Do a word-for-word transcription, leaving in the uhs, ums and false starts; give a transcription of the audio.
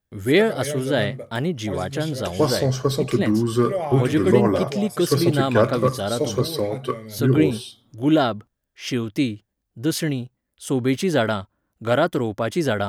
वेळ आसूं जाय आनी जिवाच्यान जावूं जाय, इतलेंच. म्हजेकडेन कितलीं कसलीं नांवां म्हाका विचारा तुमी. सगळीं, गुलाब, शेंवतीं, दसणीं, सोबेचीं झाडां, घरांत रोवपाचीं झाडां